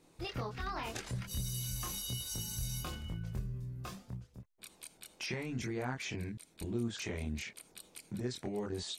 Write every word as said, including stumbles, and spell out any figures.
Nickel collar. Change reaction, loose change. This board is